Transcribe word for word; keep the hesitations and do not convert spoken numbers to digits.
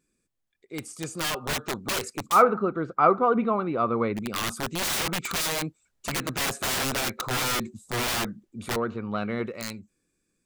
it's just not worth the risk. If I were the Clippers, I would probably be going the other way, to be honest with you. I would be trying to get the best value that I could for George and Leonard, and